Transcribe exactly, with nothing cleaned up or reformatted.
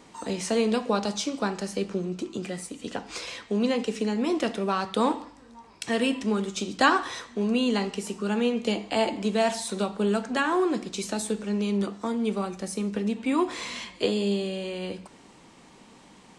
e salendo a quota cinquantasei punti in classifica. Un Milan che finalmente ha trovato ritmo e lucidità, un Milan che sicuramente è diverso dopo il lockdown, che ci sta sorprendendo ogni volta sempre di più, e